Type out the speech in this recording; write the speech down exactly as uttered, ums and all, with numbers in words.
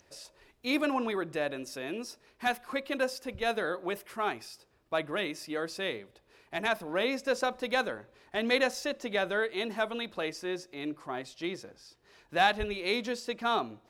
even when we were dead in sins, hath quickened us together with Christ. By grace ye are saved, and hath raised us up together, and made us sit together in heavenly places in Christ Jesus, that in the ages to come